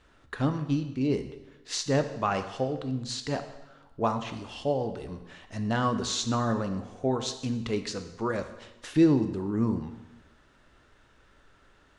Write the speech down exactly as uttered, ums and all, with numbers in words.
Come he did, step by halting step, while she hauled him, and now the snarling, hoarse intakes of breath filled the room.